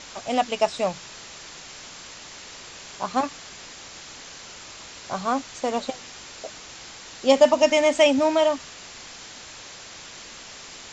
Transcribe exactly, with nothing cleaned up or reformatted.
en la aplicación. Ajá, ajá, cero cinco. ¿Y este por qué tiene seis números?